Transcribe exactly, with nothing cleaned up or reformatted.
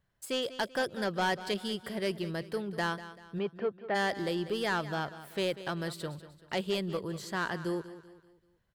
ꯃꯁꯤ ꯑꯀꯛꯅꯕ ꯆꯍꯤ ꯈꯔꯒꯤ ꯃꯇꯨꯡꯗ ꯃꯤꯠꯊꯨꯞꯇ ꯂꯩꯕ ꯌꯥꯕ ꯐꯦꯠ ꯑꯃꯁꯨꯡ ꯑꯍꯦꯟꯕ ꯎꯟꯁꯥ ꯑꯗꯨ